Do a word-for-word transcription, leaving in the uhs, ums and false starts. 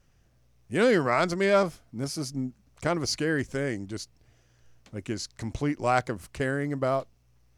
You know what he reminds me of? And this is kind of a scary thing, just like his complete lack of caring about